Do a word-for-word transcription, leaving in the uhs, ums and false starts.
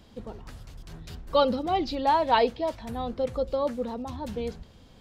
କନ୍ଧମାଳ ଜିଲ୍ଲା ରାଇକିଆ ଥାନା ଅନ୍ତର୍ଗତ ବୁଢ଼ାମାହା ବ୍ରିଜ